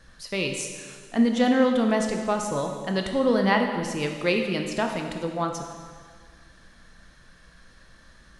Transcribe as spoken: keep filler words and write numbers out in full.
face, and the general domestic bustle, and the total inadequacy of gravy and stuffing to the wants of